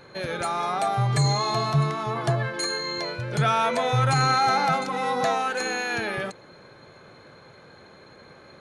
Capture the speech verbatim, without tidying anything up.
Ram Ram Ram